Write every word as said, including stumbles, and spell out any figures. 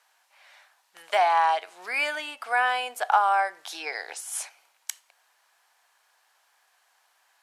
that really grinds our gears.